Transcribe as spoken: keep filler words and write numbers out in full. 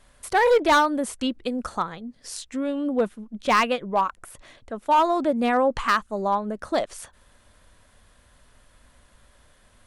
started down the steep incline, strewn with jagged rocks, to follow the narrow path along the cliffs.